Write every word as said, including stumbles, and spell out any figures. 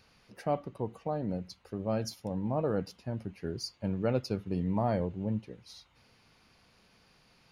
The tropical climate provides for moderate temperatures and relatively mild winters.